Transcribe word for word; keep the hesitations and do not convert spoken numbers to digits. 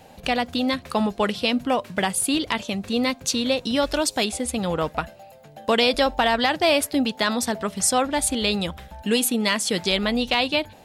Latina, como por ejemplo Brasil, Argentina, Chile y otros países en Europa. Por ello, para hablar de esto invitamos al profesor brasileño Luis Ignacio Germany Geiger,